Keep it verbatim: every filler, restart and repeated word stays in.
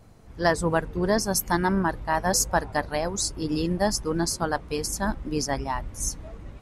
Les obertures estan emmarcades per carreus i llindes d'una sola peça bisellats.